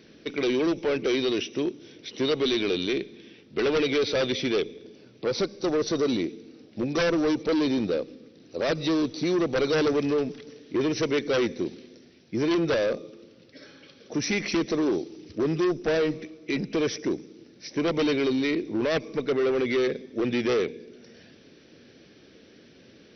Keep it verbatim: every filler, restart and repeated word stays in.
ಶೇಕಡ ಏಳು ಪಾಯಿಂಟ್ ಐದರಷ್ಟು ಸ್ಥಿರ ಬೆಲೆಗಳಲ್ಲಿ ಬೆಳವಣಿಗೆ ಸಾಧಿಸಿದೆ. ಪ್ರಸಕ್ತ ವರ್ಷದಲ್ಲಿ ಮುಂಗಾರು ವೈಫಲ್ಯದಿಂದ ರಾಜ್ಯವು ತೀವ್ರ ಬರಗಾಲವನ್ನು ಎದುರಿಸಬೇಕಾಯಿತು. ಇದರಿಂದ ಕೃಷಿ ಕ್ಷೇತ್ರವು ಒಂದು ಪಾಯಿಂಟ್ ಎಂಟರಷ್ಟು ಸ್ಥಿರ ಬೆಲೆಗಳಲ್ಲಿ ಋಣಾತ್ಮಕ ಬೆಳವಣಿಗೆ ಹೊಂದಿದೆ.